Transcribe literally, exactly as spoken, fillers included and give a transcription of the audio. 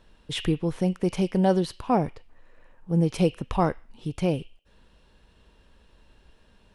Selfish people think they take another's part when they take the part he takes.